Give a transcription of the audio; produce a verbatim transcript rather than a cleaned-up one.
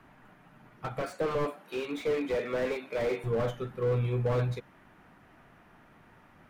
A custom of ancient Germanic tribes was to throw newborn children.